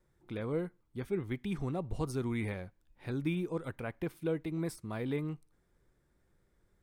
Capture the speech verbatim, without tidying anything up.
Clever या फिर witty होना बहुत ज़रूरी है। हेल्दी और अट्रैक्टिव फ्लर्टिंग में स्माइलिंग,